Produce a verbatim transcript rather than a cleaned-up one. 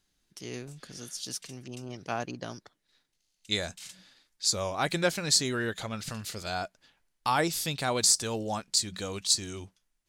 do, because it's just convenient body dump. Yeah. So I can definitely see where you're coming from for that. I think I would still want to go to